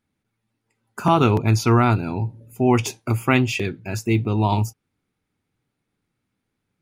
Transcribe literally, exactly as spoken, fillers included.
Cotto and Serrano forged a friendship as they belonged